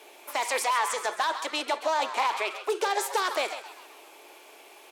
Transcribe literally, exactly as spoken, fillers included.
Professor's ass is about to be deployed, Patrick. We gotta stop it!